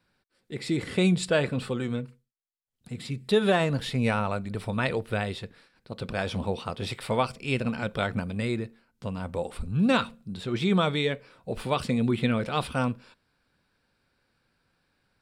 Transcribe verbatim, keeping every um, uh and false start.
Ik zie geen stijgend volume. Ik zie te weinig signalen die er voor mij op wijzen dat de prijs omhoog gaat. Dus ik verwacht eerder een uitbraak naar beneden dan naar boven. Nou, zo zie je maar weer. Op verwachtingen moet je nooit afgaan.